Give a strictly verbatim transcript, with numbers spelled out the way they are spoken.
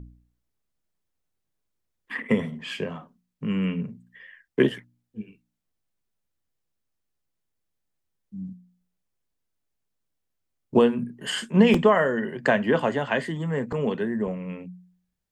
嘿，是啊，嗯，所以是，嗯嗯。我是那一段儿感觉好像还是因为跟我的这种